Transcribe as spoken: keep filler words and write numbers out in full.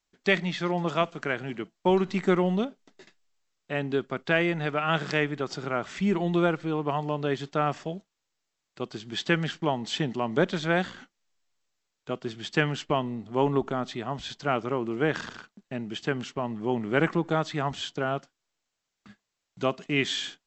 technische ronde gehad. We krijgen nu de politieke ronde. En de partijen hebben aangegeven dat ze graag vier onderwerpen willen behandelen aan deze tafel. Dat is bestemmingsplan Sint-Lambertusweg. Dat is bestemmingsplan woonlocatie Hamsterstraat Roderweg. En bestemmingsplan woon-werklocatie Hamsterstraat. Dat is